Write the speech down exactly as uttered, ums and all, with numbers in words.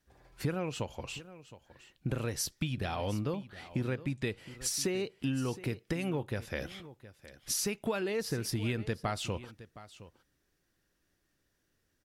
Cierra los ojos, respira hondo y repite, sé lo que tengo que hacer, sé cuál es el siguiente paso.